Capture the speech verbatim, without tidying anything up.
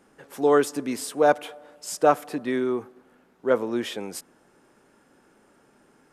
Floors to be swept, stuff to do, revolutions.